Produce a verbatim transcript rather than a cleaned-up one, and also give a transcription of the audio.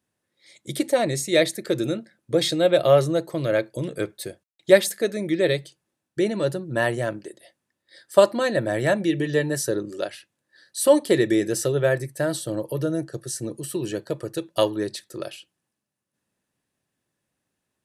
İki tanesi yaşlı kadının başına ve ağzına konarak onu öptü. Yaşlı kadın gülerek, "Benim adım Meryem," dedi. Fatma ile Meryem birbirlerine sarıldılar. Son kelebeği de salıverdikten sonra odanın kapısını usulca kapatıp avluya çıktılar.